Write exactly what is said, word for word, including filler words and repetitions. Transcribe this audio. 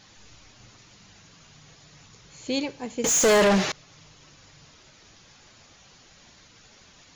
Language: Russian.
фильм офицеры